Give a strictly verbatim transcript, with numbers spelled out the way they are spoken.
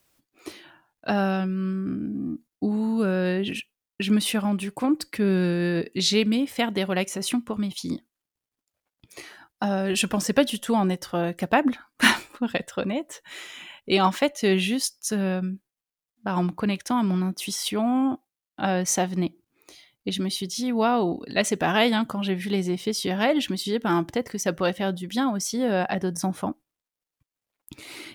Hem, où, heu, j je me suis rendu compte que j'aimais faire des relaxations pour mes filles. Heu, je pensais pas du tout en être, heu, capable, pour être honnête et en fait, heu, juste, hem, bah, en me connectant à mon intuition, heu, ça venait et je me suis dit: «Waouh!» là, c'est pareil, hein, quand j'ai vu les effets sur elles, je me suis dit: «Ben, peut-être que ça pourrait faire du bien aussi, heu, à d'autres enfants».